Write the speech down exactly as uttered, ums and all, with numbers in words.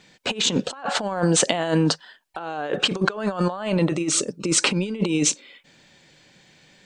patient platforms and uh, people going online into these these communities